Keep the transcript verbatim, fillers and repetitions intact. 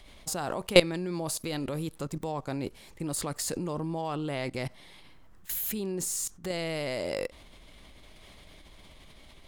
så här, okej, okay, men nu måste vi ändå hitta tillbaka till något slags normalläge. Finns det